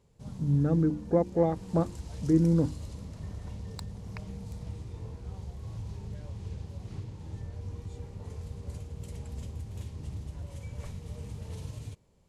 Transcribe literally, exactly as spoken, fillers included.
Nami klak-klak ma benuna.